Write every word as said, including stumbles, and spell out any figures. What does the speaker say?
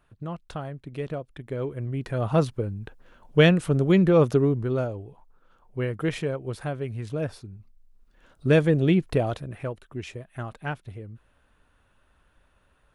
not time to get up to go and meet her husband, when from the window of the room below, where Grisha was having his lesson, Levin leaped out and helped Grisha out after him.